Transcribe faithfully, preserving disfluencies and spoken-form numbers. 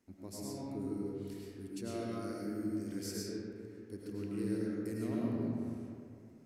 En pensant que le Tchad a eu des recettes pétrolières énormes,